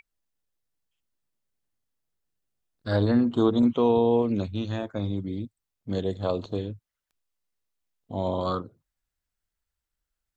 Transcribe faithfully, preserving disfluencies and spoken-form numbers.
Alan Turing तो नहीं है कहीं भी मेरे ख्याल से। और